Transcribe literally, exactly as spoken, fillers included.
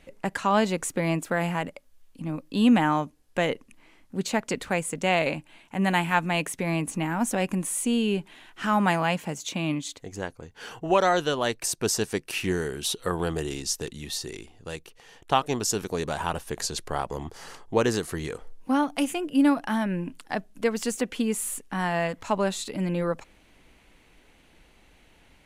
a college experience where I had, you know, email, but we checked it twice a day. And then I have my experience now, so I can see how my life has changed. Exactly. What are the, like, specific cures or remedies that you see? Like, talking specifically about how to fix this problem, what is it for you? Well, I think, you know, um, uh, there was just a piece uh, published in the New Republic